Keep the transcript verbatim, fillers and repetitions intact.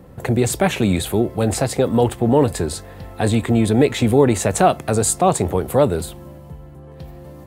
It can be especially useful when setting up multiple monitors, as you can use a mix you've already set up as a starting point for others.